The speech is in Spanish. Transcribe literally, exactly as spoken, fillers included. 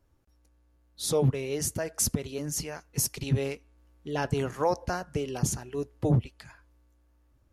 Sobre esta experiencia escribe "La derrota de la salud pública".